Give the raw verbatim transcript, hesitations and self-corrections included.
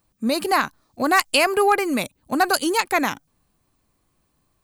ᱢᱮᱜᱷᱱᱟ, ᱚᱱᱟ ᱮᱢ ᱨᱩᱣᱟᱹᱲᱟᱹᱧ ᱢᱮ ᱾ ᱚᱱᱟ ᱫᱚ ᱤᱧᱟᱜ ᱠᱟᱱᱟ !